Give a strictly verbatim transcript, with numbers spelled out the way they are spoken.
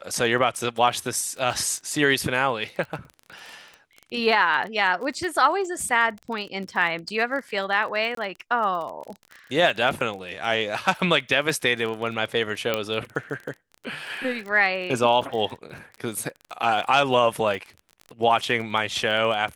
So you're about to watch this uh, series finale. Yeah, yeah, which is always a sad point in time. Do you ever feel that way? Like, oh. Yeah, definitely. I, I'm like devastated when my favorite show is over. Right. It's awful because I, I love like watching my show after